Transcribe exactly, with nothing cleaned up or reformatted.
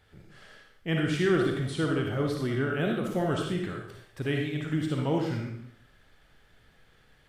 Andrew Scheer is the Conservative House Leader and a former Speaker. Today he introduced a motion